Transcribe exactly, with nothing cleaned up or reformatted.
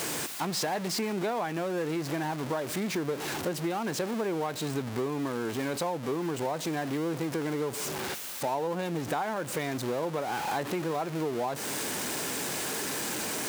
I'm sad to see him go. I know that he's going to have a bright future, but let's be honest, everybody watches the boomers. You know, it's all boomers watching that. Do you really think they're going to go f- follow him? His diehard fans will, but I, I think a lot of people watch.